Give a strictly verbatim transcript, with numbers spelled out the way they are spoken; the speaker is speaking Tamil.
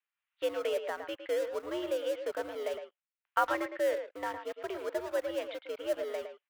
என்னுடைய தம்பிக்கு உண்மையிலேயே சுகமில்லை. அவனுக்கு நான் எப்படி உதவுவது என்று தெரியவில்லை.